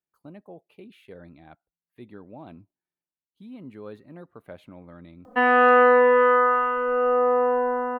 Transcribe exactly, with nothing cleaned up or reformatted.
clinical case sharing app, Figure One, he enjoys interprofessional learning